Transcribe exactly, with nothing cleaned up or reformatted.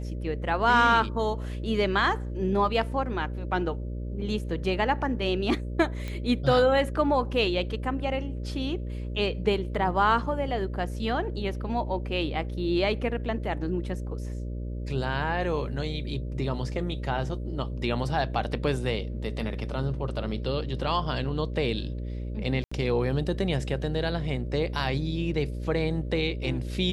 sitio de trabajo sí. y demás, no había forma. Cuando, listo, llega la pandemia y todo es como, ok, hay que cambiar el chip eh, del trabajo, de la educación, y es como, ok, aquí hay que replantearnos muchas cosas. Claro, no, y, y digamos que en mi caso, no, digamos aparte pues de, de tener que transportarme y todo, yo trabajaba en un hotel en el que obviamente tenías que atender a la gente ahí de frente, en fila.